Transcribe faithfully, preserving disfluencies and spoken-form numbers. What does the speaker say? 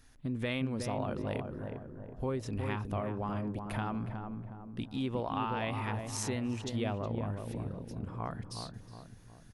In vain was all our labor, poison hath our wine become, the evil eye hath singed yellow our fields and hearts.